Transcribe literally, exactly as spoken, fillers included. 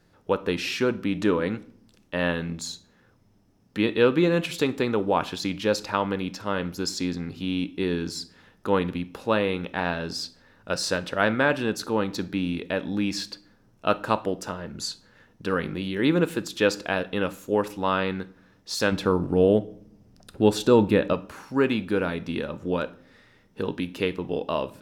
what they should be doing, and be, it'll be an interesting thing to watch to see just how many times this season he is going to be playing as a center. I imagine it's going to be at least a couple times during the year, even if it's just at, in a fourth line center role. We'll still get a pretty good idea of what he'll be capable of.